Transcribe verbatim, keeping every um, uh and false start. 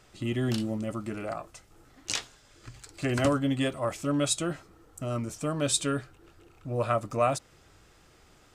heater and you will never get it out. Okay, now we're going to get our thermistor. Um, the thermistor will have a glass.